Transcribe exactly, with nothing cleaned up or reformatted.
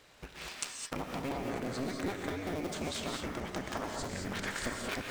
في مصر انت محتاج تحافظ، محتاج